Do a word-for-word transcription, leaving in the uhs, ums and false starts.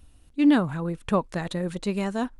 You know how we've talked that over together.